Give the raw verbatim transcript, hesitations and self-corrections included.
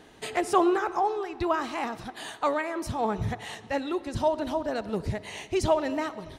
And so not only do I have a ram's horn that Luke is holding, hold that up, Luke. He's holding that one.